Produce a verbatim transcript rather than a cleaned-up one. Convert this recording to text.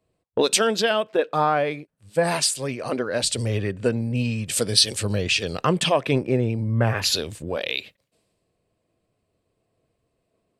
Well, it turns out that I vastly underestimated the need for this information. I'm talking in a massive way.